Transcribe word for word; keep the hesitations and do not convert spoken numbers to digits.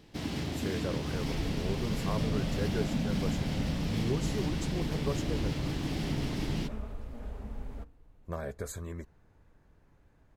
제자로 하여금 모든 사물을 제결시키는 것이 무엇이 옳지 못한 것이겠는가? 나의 뜻은 이미